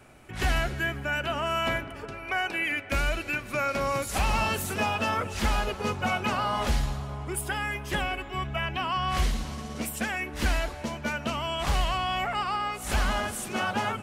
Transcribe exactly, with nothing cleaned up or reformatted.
درد فرنگ منی درد فرنگ aslanım Kerbela Hüseyin Kerbela Hüseyin Kerbela aslanım